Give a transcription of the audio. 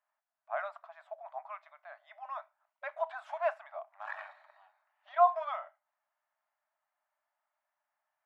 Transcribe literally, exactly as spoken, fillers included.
바이런스 컷이 속공 덩크를 찍을 때 이분은 백코트에서 수비했습니다. 이런 분을